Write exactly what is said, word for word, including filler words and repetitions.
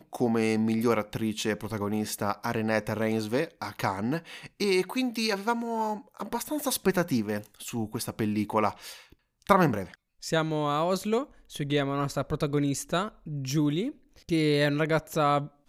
come miglior attrice protagonista a Renate Reinsve a Cannes, e quindi avevamo abbastanza aspettative su questa pellicola. Trama in breve. Siamo a Oslo, seguiamo la nostra protagonista Julie, che è una ragazza